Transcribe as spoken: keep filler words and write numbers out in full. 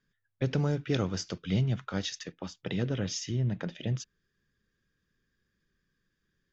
Это мое первое выступление в качестве постпреда России на Конференции Мира.